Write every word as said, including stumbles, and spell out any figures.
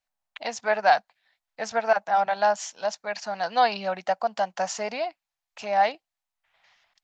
Es verdad, es verdad. Ahora las, las personas, no, y ahorita con tanta serie que hay,